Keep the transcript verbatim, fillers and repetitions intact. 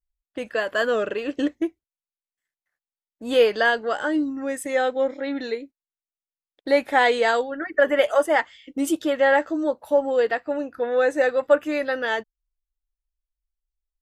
Qué cosa tan horrible. Y el agua, ay, no, ese agua horrible. Le caía a uno y tras de- o sea, ni siquiera era como cómodo, era como incómodo ese agua porque de la nada